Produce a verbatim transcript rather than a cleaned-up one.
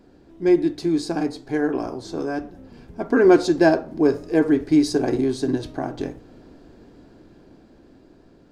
made the two sides parallel, so that I pretty much did that with every piece that I used in this project.